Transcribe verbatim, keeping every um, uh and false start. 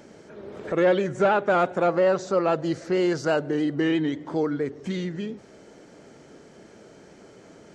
realizzata attraverso la difesa dei beni collettivi,